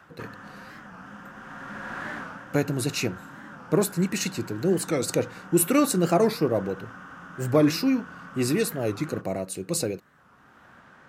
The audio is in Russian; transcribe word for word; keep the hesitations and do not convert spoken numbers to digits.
Поэтому зачем? Просто не пишите это. Ну, скажешь, скажешь, устроился на хорошую работу в большую известную ай ти-корпорацию. Посоветую.